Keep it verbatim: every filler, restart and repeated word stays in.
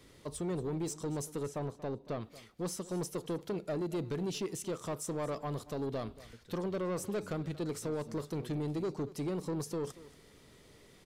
қатысумен он бес қылмыстық іс анықталыпты. Осы қылмыстық топтың әлі де бірнеше іске қатысы бары анықталуда. Тұрғындар арасында компьютерлік сауаттылықтың төмендігі көптеген қылмыстық